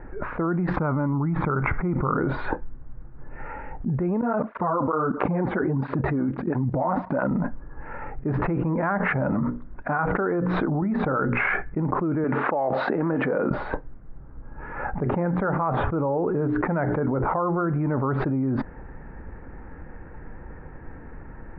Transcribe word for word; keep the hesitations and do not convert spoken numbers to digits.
thirty-seven research papers. Dana-Farber Cancer Institute in Boston is taking action after its research included false images. The cancer hospital is connected with Harvard University's